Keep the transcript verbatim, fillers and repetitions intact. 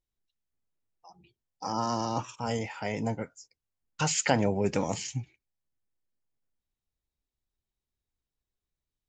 ああ、はいはい。なんか、かすかに覚えてます。